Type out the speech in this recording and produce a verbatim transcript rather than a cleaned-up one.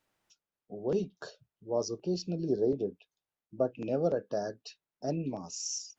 "Wake" was occasionally raided, but never attacked "en masse".